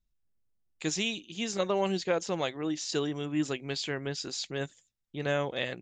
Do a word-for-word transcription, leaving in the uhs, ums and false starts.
Because he he's another one who's got some like really silly movies like Mister and Missus Smith, you know, and